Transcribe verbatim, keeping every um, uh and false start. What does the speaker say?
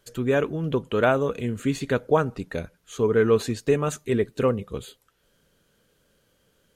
estudiar un doctorado en física cuántica sobre los sistemas electrónicos.